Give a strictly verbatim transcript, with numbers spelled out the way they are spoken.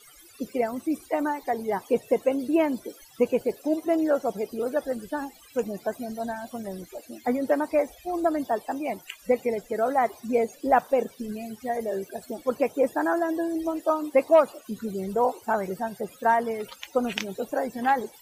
y crea un sistema de calidad que esté pendiente de que se cumplen los objetivos de aprendizaje, pues no está haciendo nada con la educación. Hay un tema que es fundamental también, del que les quiero hablar, y es la pertinencia de la educación, porque aquí están hablando de un montón de cosas, incluyendo saberes ancestrales, conocimientos tradicionales,